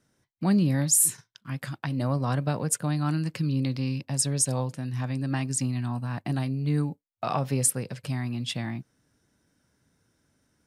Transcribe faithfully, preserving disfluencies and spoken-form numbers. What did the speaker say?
One years. I ca I know a lot about what's going on in the community as a result and having the magazine and all that, and I knew, obviously, of caring and sharing.